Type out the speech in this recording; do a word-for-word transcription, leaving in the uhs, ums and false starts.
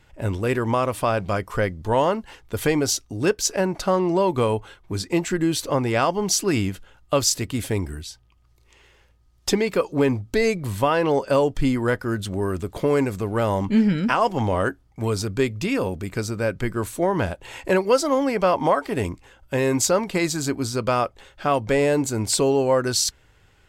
and later modified by Craig Braun, the famous Lips and Tongue logo was introduced on the album sleeve of Sticky Fingers. Tamika, when big vinyl L P records were the coin of the realm, mm-hmm. album art was a big deal because of that bigger format. And it wasn't only about marketing. In some cases, it was about how bands and solo artists